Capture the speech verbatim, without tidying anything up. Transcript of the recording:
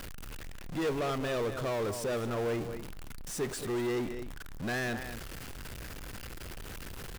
Give Larmel a call at seven oh eight, six three eight, nine